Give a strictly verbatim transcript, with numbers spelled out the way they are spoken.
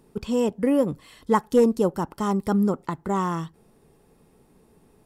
เทศเรื่องหลักเกณฑ์เกี่ยวกับการกำหนดอัตรา